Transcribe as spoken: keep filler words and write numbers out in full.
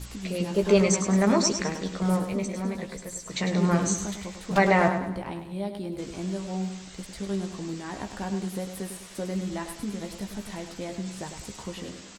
que, que tienes con la música y como en este momento que estás escuchando más balada. Der einhergehenden Änderung des Thüringer Kommunalabgabengesetzes sollen die Lasten gerechter verteilt werden, sagte Kuschel.